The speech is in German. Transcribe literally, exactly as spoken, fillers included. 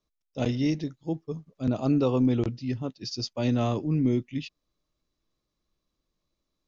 Da jede Gruppe eine andere Melodie hat, ist es beinahe unmöglich,